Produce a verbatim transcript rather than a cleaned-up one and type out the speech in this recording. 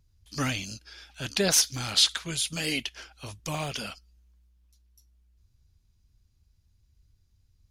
brain, a death mask was made of barder.